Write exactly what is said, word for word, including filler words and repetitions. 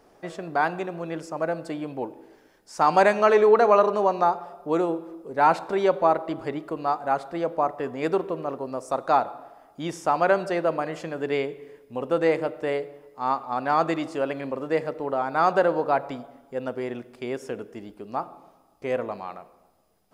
മനുഷ്യൻ ബാങ്കിന് മുന്നിൽ സമരം ചെയ്യുമ്പോൾ സമരങ്ങളിലൂടെ വളർന്നു വന്ന ഒരു രാഷ്ട്രീയ പാർട്ടി ഭരിക്കുന്ന രാഷ്ട്രീയ പാർട്ടി നേതൃത്വം നൽകുന്ന സർക്കാർ ഈ സമരം ചെയ്ത മനുഷ്യനെതിരെ മൃതദേഹത്തെ ആ അനാദരിച്ച് അല്ലെങ്കിൽ മൃതദേഹത്തോട് അനാദരവ് കാട്ടി എന്ന പേരിൽ കേസെടുത്തിരിക്കുന്ന കേരളമാണ്.